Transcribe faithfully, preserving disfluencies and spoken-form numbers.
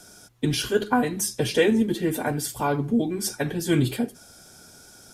In Schritt eins erstellen Sie mit Hilfe eines Fragebogens ein Persönlichkeitsprofil.